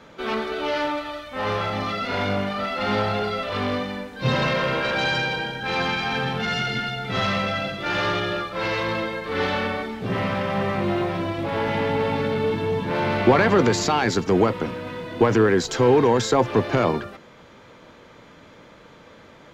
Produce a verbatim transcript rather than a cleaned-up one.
Whatever the size of the weapon, whether it is towed or self-propelled,